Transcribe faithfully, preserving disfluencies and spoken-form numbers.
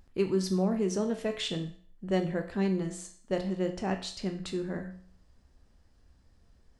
It was more his own affection than her kindness that had attached him to her.